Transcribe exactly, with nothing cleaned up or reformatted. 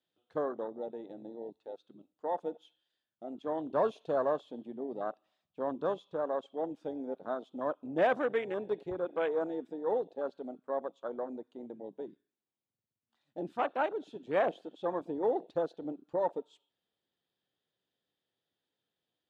occurred already in the Old Testament prophets. And John does tell us, and you know that, John does tell us one thing that has not never been indicated by any of the Old Testament prophets, how long the kingdom will be. In fact, I would suggest that some of the Old Testament prophets